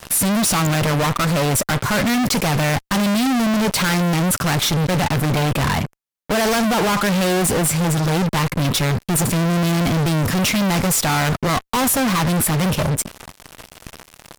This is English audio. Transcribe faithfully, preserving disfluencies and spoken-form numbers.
singer-songwriter Walker Hayes are partnering together on a new limited-time men's collection for the everyday guy. What I love about Walker Hayes is his laid-back nature. He's a family man and being country megastar while also having seven kids.